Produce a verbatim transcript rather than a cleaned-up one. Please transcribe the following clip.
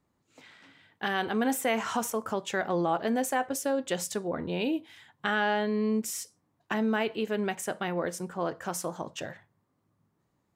And I'm going to say hustle culture a lot in this episode, just to warn you. And I might even mix up my words and call it cussle culture.